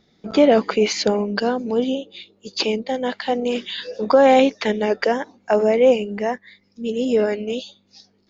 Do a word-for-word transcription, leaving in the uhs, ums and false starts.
agera ku isonga muri icyenda na kane ubwo yahitanaga abarenga miliyoni